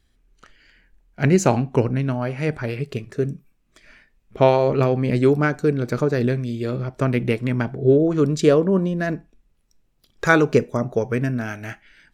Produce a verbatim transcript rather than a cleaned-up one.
อันที่สองโกรธน้อยๆให้อภัยให้เก่งขึ้นพอเรามีอายุมากขึ้นเราจะเข้าใจเรื่องนี้เยอะครับตอนเด็กๆเนี่ยแบบโอ้ฉุนเฉียวนู่นนี่นั่นถ้าเราเก็บความโกรธไว้นานๆนะ